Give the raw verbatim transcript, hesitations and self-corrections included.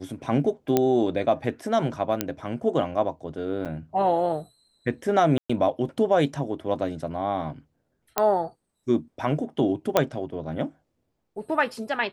무슨 방콕도 내가 베트남 가봤는데 방콕을 안 가봤거든. 어, 어, 베트남이 막 오토바이 타고 돌아다니잖아. 어. 그 방콕도 오토바이 타고 돌아다녀? 오토바이 진짜 많이